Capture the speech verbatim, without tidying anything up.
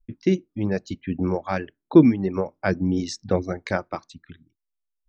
discuter une attitude morale communément admise dans un cas particulier.